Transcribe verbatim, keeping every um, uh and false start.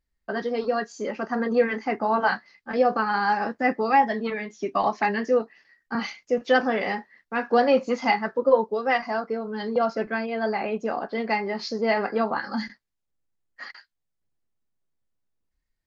的这些药企说他们利润太高了，啊，要把在国外的利润提高，反正就，哎，就折腾人。完，国内集采还不够，国外还要给我们药学专业的来一脚，真感觉世界要完了。